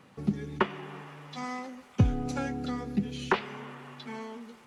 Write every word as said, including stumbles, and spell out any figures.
Take off your shoes.